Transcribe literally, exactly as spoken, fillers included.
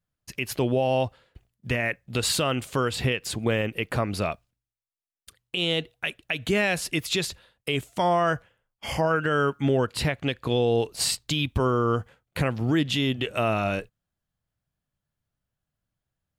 It's the wall that the sun first hits when it comes up. And I, I guess it's just a far harder, more technical, steeper, kind of rigid uh,